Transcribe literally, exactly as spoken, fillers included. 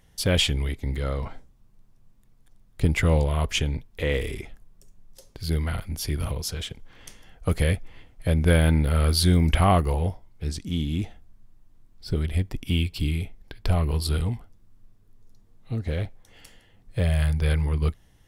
session, we can go Control Option A to zoom out and see the whole session. Okay, and then uh, zoom toggle is E. So we'd hit the E key to toggle zoom. Okay, and then we're looking